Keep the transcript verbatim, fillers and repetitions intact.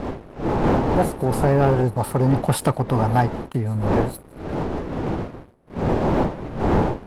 安く抑えられればそれに越したことがないっていうので、